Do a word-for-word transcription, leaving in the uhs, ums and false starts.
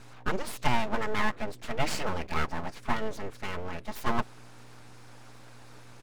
On this day, when Americans traditionally gather with friends and family to celebrate